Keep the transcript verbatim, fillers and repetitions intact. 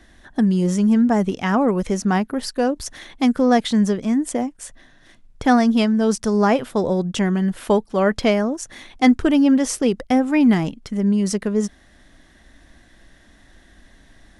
amusing him by the hour with his microscopes and collections of insects, telling him those delightful old German folklore tales, and putting him to sleep every night to the music of his